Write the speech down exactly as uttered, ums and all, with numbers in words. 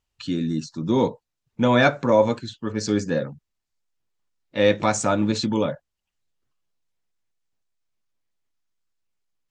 que ele estudou não é a prova que os professores deram, é passar no vestibular.